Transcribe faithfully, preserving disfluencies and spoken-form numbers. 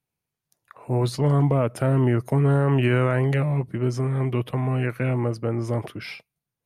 حوض رو هم باید تعمیر کنم، یه رنگ آبی بزنم، دوتا مایع قرمز بندازم توش.